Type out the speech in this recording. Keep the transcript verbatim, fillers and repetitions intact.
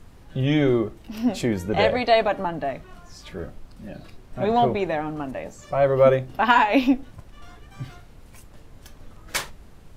You choose the day. Every day but Monday. It's true. Yeah. We right, won't cool. be there on Mondays. Bye, everybody. Bye.